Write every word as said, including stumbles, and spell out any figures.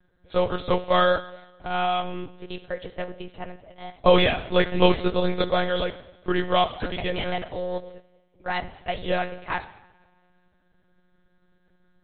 So, so far. Um, Did you purchase it with these tenants in it? Oh yeah, like most of the buildings I'm buying are like pretty rough to okay, begin with. And then old rents that you yeah. got